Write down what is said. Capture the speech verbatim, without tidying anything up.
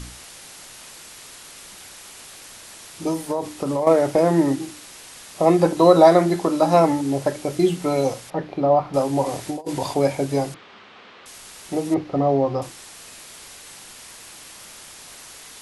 بالظبط، اللي هو يا فاهم، عندك دول العالم دي كلها ما تكتفيش بأكلة واحدة أو م- مطبخ واحد يعني. لازم التنوع ده.